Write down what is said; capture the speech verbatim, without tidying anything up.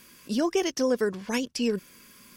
You'll get it delivered right to your